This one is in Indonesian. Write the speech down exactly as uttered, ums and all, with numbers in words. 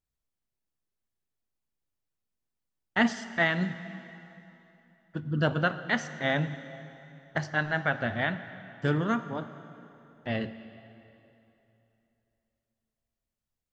Sn, bentar-bentar, Sn, SNMPTN, jalur rapot, eh,